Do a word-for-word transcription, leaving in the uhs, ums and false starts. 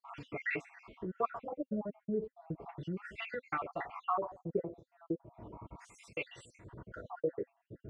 What was more useful as you figure out that helps get you space, color,